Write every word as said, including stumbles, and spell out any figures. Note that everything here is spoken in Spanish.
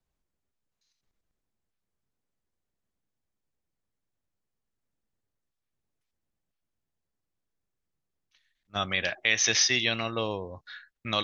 No, mira, ese sí yo no lo, no